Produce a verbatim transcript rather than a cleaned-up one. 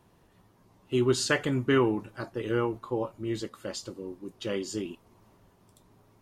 He was second billed at the Earl Court Music Festival with Jay-Z.